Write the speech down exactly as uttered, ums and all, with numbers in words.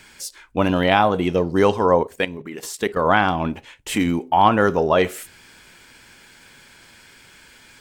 When in reality, the real heroic thing would be to stick around to honor the life